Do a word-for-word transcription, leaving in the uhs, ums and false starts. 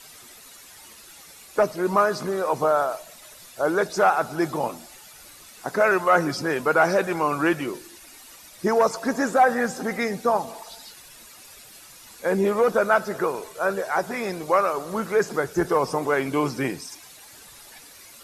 That reminds me of a, a lecturer at Legon. I can't remember his name, but I heard him on radio. He was criticizing speaking in tongues. And he wrote an article, and I think in one of Weekly Spectator or somewhere in those days.